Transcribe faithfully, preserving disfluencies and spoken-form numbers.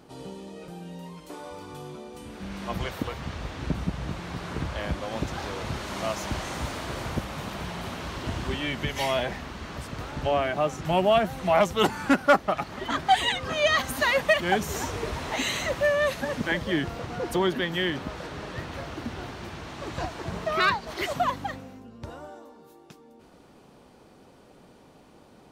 Lovely flip. And I wanted to ask, will you be my my hus my wife, my husband? Yes, I will. Yes. Thank you. It's always been you. Cat.